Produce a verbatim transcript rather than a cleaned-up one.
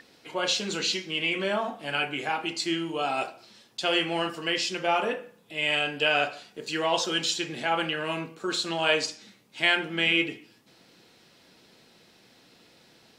questions or shoot me an email, and I'd be happy to uh, tell you more information about it. And uh, if you're also interested in having your own personalized handmade